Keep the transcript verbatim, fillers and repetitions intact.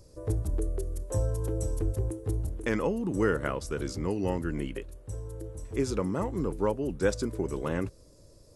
An old warehouse that is no longer needed. Is it a mountain of rubble destined for the land?